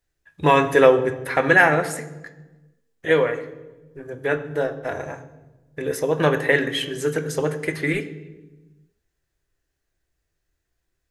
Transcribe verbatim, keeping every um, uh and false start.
ما هو انت لو بتحملها على نفسك اوعي، لأن بجد آه، الاصابات ما بتحلش، بالذات الاصابات الكتف دي.